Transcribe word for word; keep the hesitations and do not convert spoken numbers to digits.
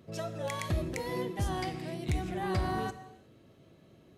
Trong lời em bên đời